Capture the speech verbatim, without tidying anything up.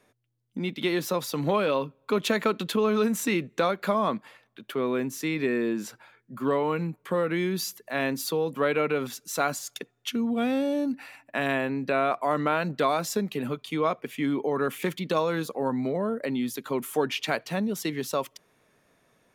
You need to get yourself some oil. Go check out detour linseed dot com. Detour Linseed is grown, produced, and sold right out of Saskatchewan. And uh, Armand Dawson can hook you up if you order fifty dollars or more and use the code Forge Chat ten. You'll save yourself